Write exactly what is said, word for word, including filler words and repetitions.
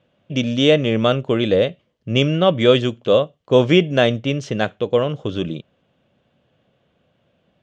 দিল্লীয়ে নিৰ্মাণ কৰিলে নিম্ন ব্যয়যুক্ত কোভিড নাইনটিন চিনাক্তকৰণ সঁজুলি